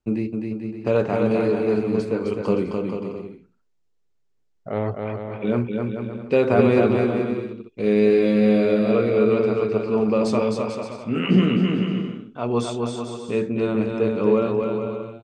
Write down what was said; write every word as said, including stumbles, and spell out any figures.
دي ثلاث عماير المستقبل القريب. اه. تمام. ثلاث عماير. آه، راجل دلوقتي هخطط لهم بقى، صح صح صح. أبص. لقيت إن أنا محتاج أولا